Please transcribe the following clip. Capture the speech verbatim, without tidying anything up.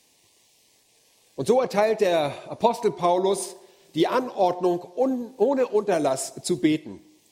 Und so erteilt der Apostel Paulus die Anordnung, ohne Unterlass zu beten.